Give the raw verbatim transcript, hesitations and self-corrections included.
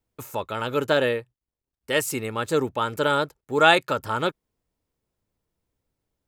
फकाणां करता रे. त्या सिनेमाच्या रुपांतरांत पुराय कथानक